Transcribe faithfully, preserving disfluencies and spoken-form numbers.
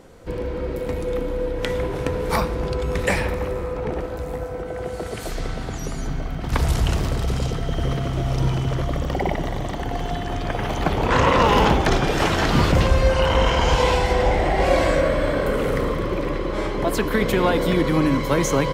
What's a creature like you doing in a place like